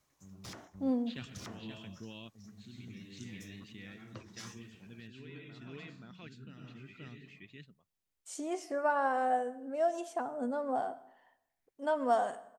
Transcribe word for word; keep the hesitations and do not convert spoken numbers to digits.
嗯。像很多很多知名的知名的一些音响家都是从那边出的。其实我也蛮好奇，课上平时课上都学些什么？其实吧，没有你想的那么那么